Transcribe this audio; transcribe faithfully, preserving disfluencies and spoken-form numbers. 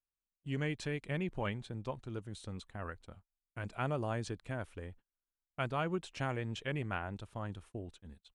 You may take any point in Doctor Livingstone's character and analyze it carefully, and I would challenge any man to find a fault in it.